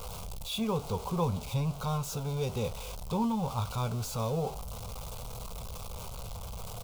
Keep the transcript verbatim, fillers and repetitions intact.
白と黒に変換する上でどの明るさを